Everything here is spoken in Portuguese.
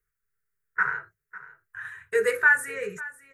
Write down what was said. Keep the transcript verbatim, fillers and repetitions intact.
Eu nem fazia isso.